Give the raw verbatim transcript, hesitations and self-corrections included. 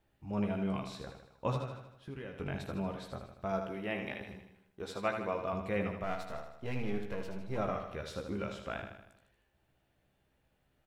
monia nyanssia. Osa syrjäytyneistä nuorista päätyy jengeihin, jossa väkivalta on keino päästä jengiyhteisön hierarkiassa ylöspäin.